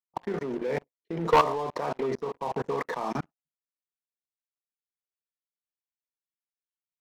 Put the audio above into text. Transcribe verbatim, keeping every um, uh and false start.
Ac efallai cyn gorfod dadlwytho popeth o'r cam.